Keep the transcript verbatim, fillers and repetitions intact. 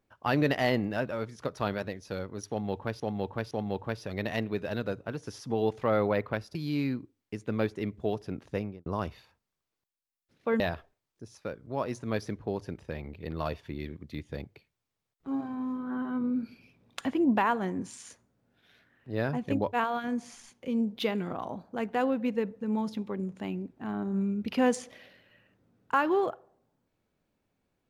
I'm going to end. I've just got time, I think. So it was one more question. One more question. One more question. I'm going to end with another, just a small throwaway question. To you is the most important thing in life? For yeah. Just for, what is the most important thing in life for you? Do you think? Um, I think balance. Yeah. I think balance in general. Like that would be the the most important thing. Um, because I will.